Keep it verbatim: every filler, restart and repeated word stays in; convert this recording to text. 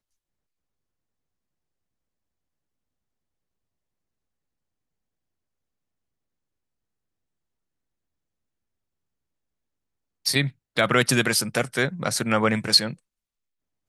Sí, aproveches de presentarte, va a ser una buena impresión.